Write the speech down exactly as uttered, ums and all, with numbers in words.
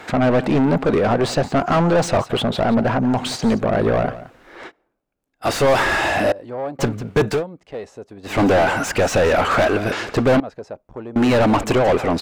Han har varit inne på det. Har du sett några andra saker som säger men det här måste ni bara göra? Alltså, jag har inte bedömt caset utifrån det, ska jag säga själv. Till början med ska jag säga polymera material för de